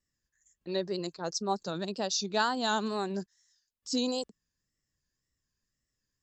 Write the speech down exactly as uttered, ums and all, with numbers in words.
nebija nekāds moto. Vienkārši gājām un cīnīt